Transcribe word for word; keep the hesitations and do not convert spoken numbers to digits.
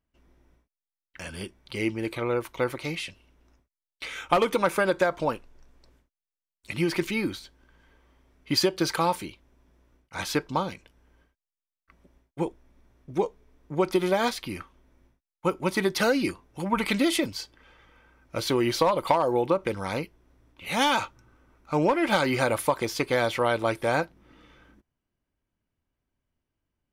And it gave me the kind of clarification. I looked at my friend at that point, and he was confused. He sipped his coffee. I sipped mine. What, what, what did it ask you? What, what did it tell you? What were the conditions? I said, well, you saw the car I rolled up in, right? Yeah. I wondered how you had a fucking sick-ass ride like that.